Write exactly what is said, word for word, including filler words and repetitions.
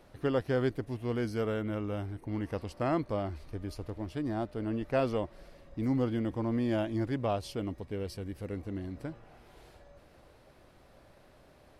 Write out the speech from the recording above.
quella che avete potuto leggere nel, nel comunicato stampa che vi è stato consegnato. In ogni caso i numeri di un'economia in ribasso e non poteva essere differentemente.